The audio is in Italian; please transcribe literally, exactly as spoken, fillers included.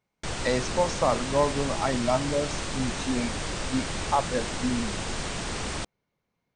È esposta al Gordon Highlanders Museum di Aberdeen.